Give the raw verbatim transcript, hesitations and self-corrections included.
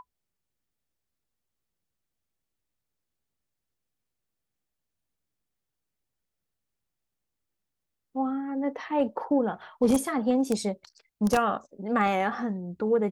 哇，那太酷了！我觉得夏天其实你知道买很多的